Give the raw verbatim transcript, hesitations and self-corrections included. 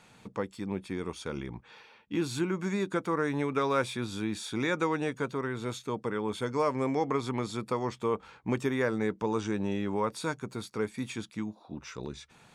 покинуть Иерусалим. Из-за любви, которая не удалась, из-за исследования, которое застопорилось, а главным образом из-за того, что материальное положение его отца катастрофически ухудшилось.